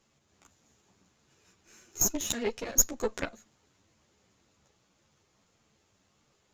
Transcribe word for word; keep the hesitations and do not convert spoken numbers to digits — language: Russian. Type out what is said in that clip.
Смешарики азбука прав.